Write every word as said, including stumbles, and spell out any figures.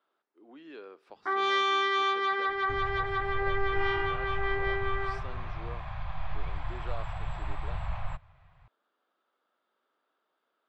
Oui, heu, forcément des des tels calculs, je pense que sur la feuille de match, il y aura plus cinq joueurs qui auront déjà affronté les Blancs.